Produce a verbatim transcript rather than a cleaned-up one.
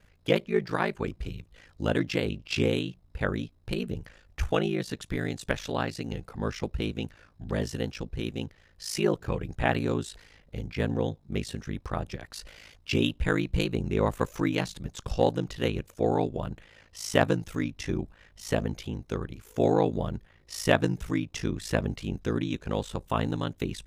Get your driveway paved. Letter J, J. Perry Paving. twenty years experience specializing in commercial paving, residential paving, seal coating, patios, and general masonry projects. J. Perry Paving, they offer free estimates. Call them today at four oh one, seven three two, one seven three oh, four oh one, seven three two, one seven three oh. You can also find them on Facebook.